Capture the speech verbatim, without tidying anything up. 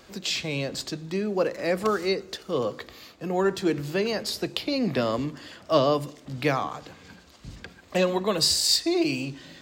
the chance to do whatever it took in order to advance the kingdom of God. And we're going to see